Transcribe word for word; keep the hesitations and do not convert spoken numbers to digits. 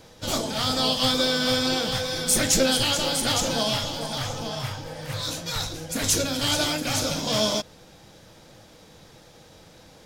انا على سكر غلا سكر غلا